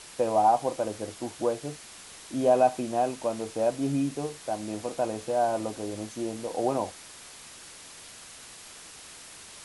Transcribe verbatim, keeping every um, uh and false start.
te va a fortalecer tus huesos y a la final, cuando seas viejito, también fortalece a lo que viene siendo, o bueno,